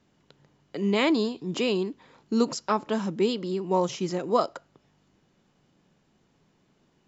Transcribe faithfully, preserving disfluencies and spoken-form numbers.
A nanny, Jane, looks after her baby while she's at work.